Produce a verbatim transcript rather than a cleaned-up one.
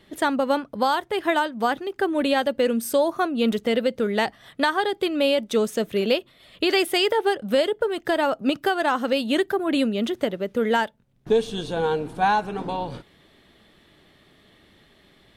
சம்பவம் வார்த்தைகளால் வர்ணிக்க முடியாத பெரும் சோகம் என்று தெரிவித்துள்ள நகரத்தின் மேயர் ஜோசப் ரிலே, இதை செய்தவர் வெறுப்பு மிக்கவராகவே இருக்க முடியும் என்று தெரிவித்துள்ளார்.